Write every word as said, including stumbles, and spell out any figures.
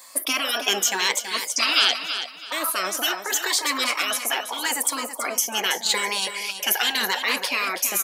Let's get on into it. Let's start. Awesome. So the first question I want to ask, because I always, it's so important to me, that journey, because I know that I care to